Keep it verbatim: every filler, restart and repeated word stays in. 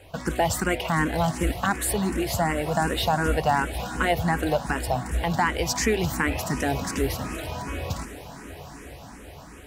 the best that I can, and I can absolutely say without a shadow of a doubt I have never looked better, and that is truly thanks to Dove Exclusive.